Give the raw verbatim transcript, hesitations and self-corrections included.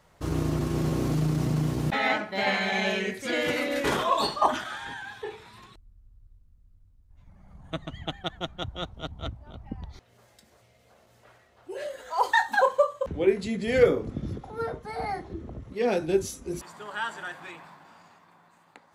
Birthday to What did you do? What's in? Yeah, that's. It's... He still has it, I think.